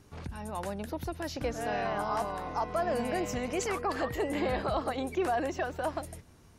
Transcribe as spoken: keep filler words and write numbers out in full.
아유, 어머님 섭섭하시겠어요. 네, 아, 아빠는 은근 즐기실 것 같은데요. 인기 많으셔서.